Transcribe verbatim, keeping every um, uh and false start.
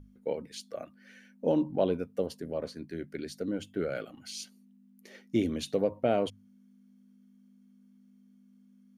lähtökohdistaan, on valitettavasti varsin tyypillistä myös työelämässä. Ihmiset ovat pääosin